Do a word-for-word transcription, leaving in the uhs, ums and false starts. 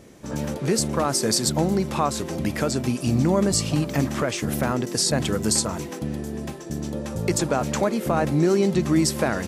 This process is only possible because of the enormous heat and pressure found at the center of the Sun. It's about twenty-five million degrees Fahrenheit.